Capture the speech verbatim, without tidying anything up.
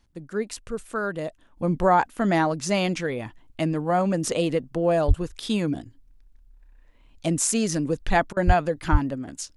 The Greeks preferred it when brought from Alexandria, and the Romans ate it boiled with cumin and seasoned with pepper and other condiments.